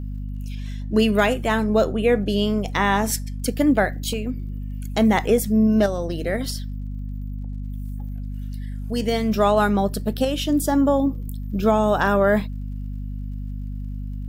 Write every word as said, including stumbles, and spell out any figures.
We write down what we are being asked to convert to, and that is milliliters. We then draw our multiplication symbol, draw our